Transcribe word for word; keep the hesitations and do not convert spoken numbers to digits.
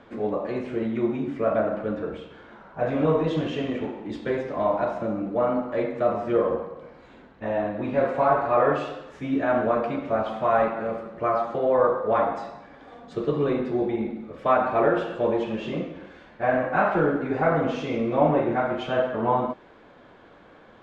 for the A three U V flatbed printers. As you know, this machine is based on Epson one eight point zero, and we have five colors: C M Y K plus five uh, plus four white. So totally it will be five colors for this machine. And after you have the machine, normally you have to check around